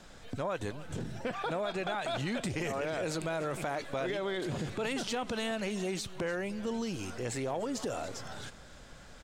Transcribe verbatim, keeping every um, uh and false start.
No, I didn't. No, I did not. You did, oh, yeah. as a matter of fact. But, okay, he, but he's jumping in. He's, he's bearing the lead, as he always does.